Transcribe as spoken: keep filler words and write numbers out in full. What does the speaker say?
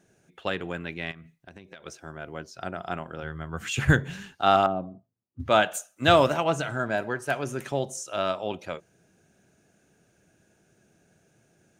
play to win the game. I think that was Herm Edwards. I don't I don't really remember for sure. Um, but no, that wasn't Herm Edwards. That was the Colts uh, old coach.